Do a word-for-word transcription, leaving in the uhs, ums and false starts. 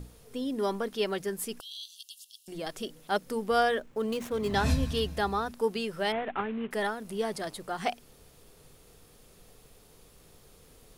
तीन नवंबर की इमरजेंसी लिया थी। अक्टूबर उन्नीस सौ निन्यानवे के इकदामात को भी गैर आईनी करार दिया जा चुका है।